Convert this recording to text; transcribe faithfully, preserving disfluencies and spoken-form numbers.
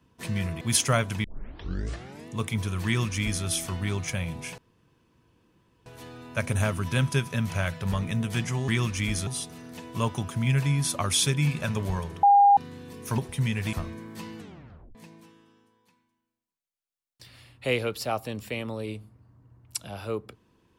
community. We strive to be looking to the real Jesus for real change that can have redemptive impact among individual real Jesus, local communities, our city, and the world. For Hope Community. Hey, Hope South End family. I hope